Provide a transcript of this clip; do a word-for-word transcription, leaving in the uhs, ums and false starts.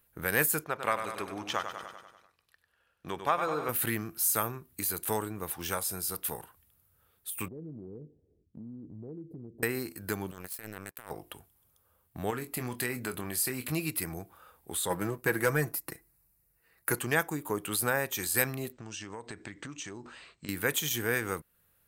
Венецът на правдата го очаква. Но Павел е в Рим сам и затворен в ужасен затвор. Студено му е и моли Тимотей да му донесе на металото. Моли Тимотей да донесе и книгите му, особено пергаментите. Като някой, който знае, че земният му живот е приключил и вече живее в